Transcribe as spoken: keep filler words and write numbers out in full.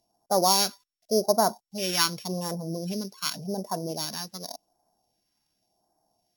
แต่ว่ากูก็แบบพยายามทำงานของมึงให้มันผ่านให้มันทันเวลาได้ตลอด